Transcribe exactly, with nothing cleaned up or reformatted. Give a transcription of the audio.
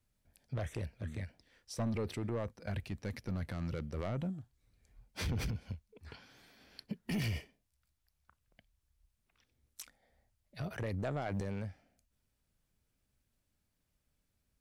Verkligen, verkligen. Mm. Sandro, tror du att arkitekterna kan rädda världen? Ja, rädda världen.